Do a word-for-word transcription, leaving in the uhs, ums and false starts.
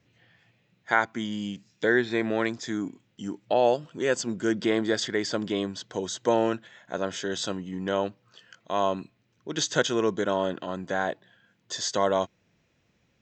Happy Thursday morning to you all. We had some good games yesterday, some games postponed, as I'm sure some of you know. Um, we'll just touch a little bit on, on that to start off.